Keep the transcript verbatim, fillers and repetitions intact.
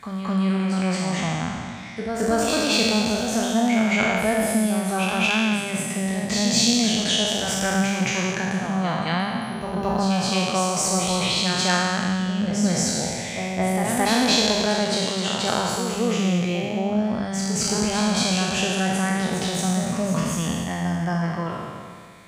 Konierówno rozłożona. Chyba zgodzi się Pan Profesor ze mną, że obecnie zauważany jest trend silnej potrzeby sprawnego człowieka technologią, upokojenia jego słabości ciała i zmysłu. Staramy się poprawiać jakość życia osób w różnym wieku, skupiamy się na przywracaniu utraconych funkcji danego